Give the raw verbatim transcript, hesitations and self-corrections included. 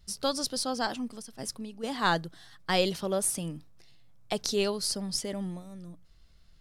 todas as pessoas acham que você faz comigo errado. Aí ele falou assim, é que eu sou um ser humano